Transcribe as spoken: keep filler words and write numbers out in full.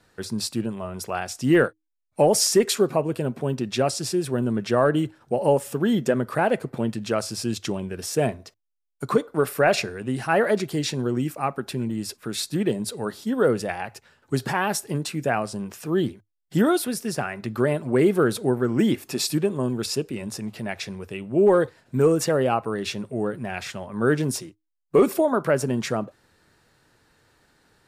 in student loans last year. All six Republican-appointed justices were in the majority, while all three Democratic-appointed justices joined the dissent. A quick refresher, the Higher Education Relief Opportunities for Students, or HEROES Act, was passed in two thousand three. HEROES was designed to grant waivers or relief to student loan recipients in connection with a war, military operation, or national emergency. Both former President Trump